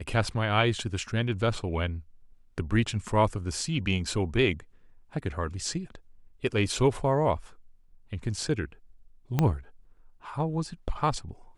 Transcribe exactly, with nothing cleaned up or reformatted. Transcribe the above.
I cast my eyes to the stranded vessel when, the breach and froth of the sea being so big, I could hardly see it. It lay so far off, and considered, Lord, how was it possible?